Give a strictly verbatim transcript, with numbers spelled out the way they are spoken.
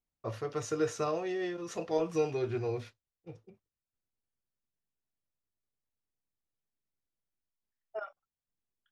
Ela foi pra seleção e aí o São Paulo desandou de novo.